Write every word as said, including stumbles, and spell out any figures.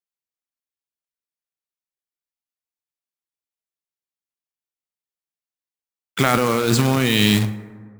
Claro, es muy